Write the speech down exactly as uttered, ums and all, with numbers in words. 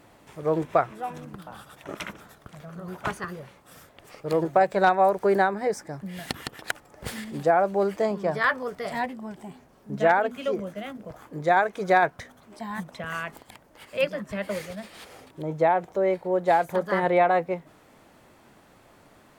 रोंगपा रोंगपा रोंगपा सागर रोंगपा के अलावा और कोई नाम है इसका? जाड़ बोलते हैं क्या? जाड़ बोलते हैं, जाड़ बोलते हैं। जाड़ की लोग बोलते हैं हमको। जाड़ की जाट? जाट जाट एक तो जाट होते हैं ना। नहीं, जाट तो एक वो जाट होते हैं हरियाणा के।